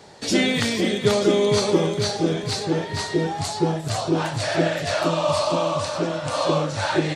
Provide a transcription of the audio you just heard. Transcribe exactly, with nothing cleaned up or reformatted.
Chidoro.